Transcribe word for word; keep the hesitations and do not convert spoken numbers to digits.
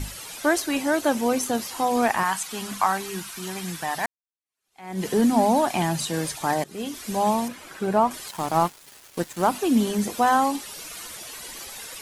First, we heard the voice of Seoul asking, "Are you feeling better?" And Eun-ho answers quietly, "뭐 그럭저럭," which roughly means, well.